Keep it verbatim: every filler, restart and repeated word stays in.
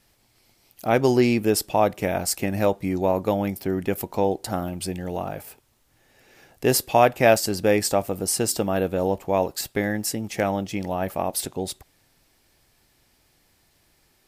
I believe this podcast can help you while going through difficult times in your life. This podcast is based off of a system I developed while experiencing challenging life obstacles.